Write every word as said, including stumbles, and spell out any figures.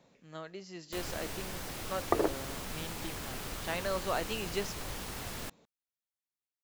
Nowadays is just I think not the main team lah. China also I think is just